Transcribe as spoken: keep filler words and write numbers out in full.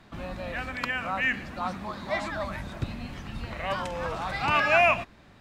Bene. Bene, bene, bene. Bravo. Bravo.